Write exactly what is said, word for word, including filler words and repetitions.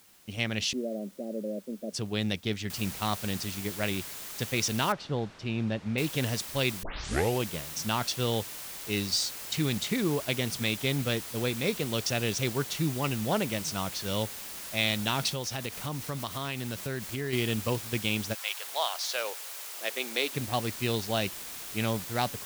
You hammer a shootout on Saturday. I think that's a win that gives your team confidence as you get ready to face a Knoxville team that Macon has played well against. Knoxville is two and two against Macon, but the way Macon looks at it is, hey, we're two one and one against Knoxville, and Knoxville's had to come from behind in the third period in both of the games that Macon lost. So I think Macon probably feels like, you know, throughout the